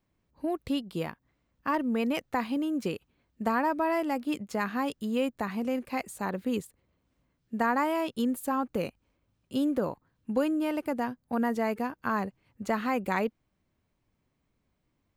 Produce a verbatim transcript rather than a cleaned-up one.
ᱦᱩᱸ ᱴᱷᱤᱠᱜᱮᱭᱟ᱾ ᱟᱨ ᱢᱮᱱᱮᱛ ᱛᱟᱦᱮᱱᱤᱧ ᱡᱮ ᱫᱟᱬᱟ ᱵᱟᱲᱟᱭ ᱞᱟᱹᱜᱤᱫ ᱡᱟᱦᱟᱸᱭ ᱤᱭᱟᱹᱭ ᱛᱟᱦᱮᱸᱞᱮᱱ ᱠᱷᱟᱡ ᱥᱟᱨᱵᱷᱤᱥ, ᱫᱟᱬᱟᱭᱟᱭ ᱤᱧ ᱥᱟᱶᱛᱮ, ᱤᱧ ᱫᱚ ᱵᱟᱹᱧ ᱧᱮᱞ ᱠᱟᱫᱟ ᱚᱱᱟ ᱡᱟᱭᱜᱟ ᱟᱨ ᱡᱟᱦᱟᱸᱭ ᱜᱟᱭᱤᱰ